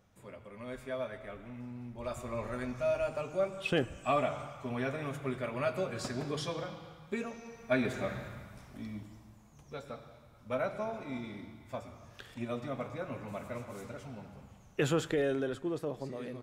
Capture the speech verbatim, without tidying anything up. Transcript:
Fuera, porque no me fiaba de que algún bolazo lo reventara, tal cual. Sí. Ahora, como ya tenemos policarbonato, el segundo sobra, pero ahí está. Y ya está. Barato y fácil. Y la última partida nos lo marcaron por detrás un montón. Eso es que el del escudo estaba jugando sí, bien.